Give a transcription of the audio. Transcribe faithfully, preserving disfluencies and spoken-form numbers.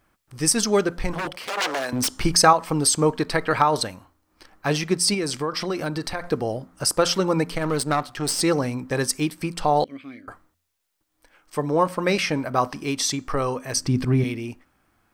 This is where the pinhole camera lens peeks out from the smoke detector housing. As you can see, it's virtually undetectable, especially when the camera is mounted to a ceiling that is eight feet tall or higher. For more information about the H C Pro S D three eighty,